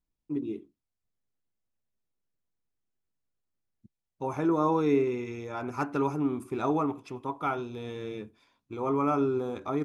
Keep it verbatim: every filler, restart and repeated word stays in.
بالليل. هو حلو قوي. يعني حتى الواحد في الاول ما كنتش متوقع ال- اللي هو الولا الايرون